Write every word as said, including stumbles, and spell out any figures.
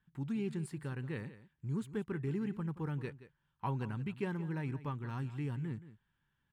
புது ஏஜென்சிக்காரங்க news paper delivery பண்ண போறாங்க. அவங்க நம்பிக்கையானவங்களா இருப்பாங்களா இல்லையான்னு